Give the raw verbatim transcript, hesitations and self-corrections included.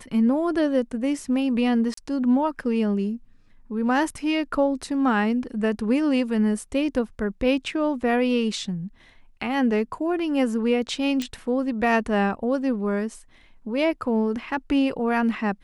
in order that this may be understood more clearly, we must here call to mind that we live in a state of perpetual variation, and according as we are changed for the better or the worse, we are called happy or unhappy.